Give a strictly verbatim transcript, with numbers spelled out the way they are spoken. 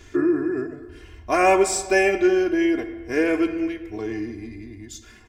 I was standing in a heavenly place